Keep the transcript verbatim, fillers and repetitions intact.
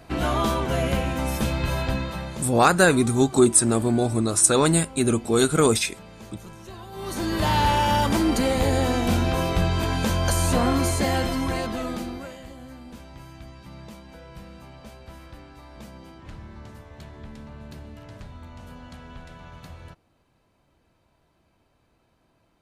Влада відгукується на вимогу населення і друкує гроші.